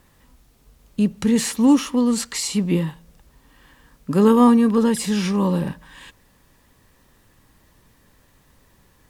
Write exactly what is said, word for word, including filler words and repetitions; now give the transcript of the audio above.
и прислушивалась к себе. Голова у нее была тяжелая.